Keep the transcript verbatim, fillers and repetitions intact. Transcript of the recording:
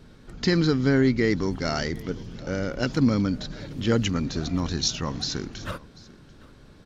Tim's a very gable guy, but uh, at the moment, judgment is not his strong suit.